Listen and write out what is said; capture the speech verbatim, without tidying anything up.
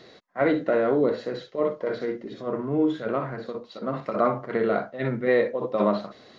Hävitaja U S S Porter sõitis Hormuse lahes otsa naftatankerile M V Ottawasa.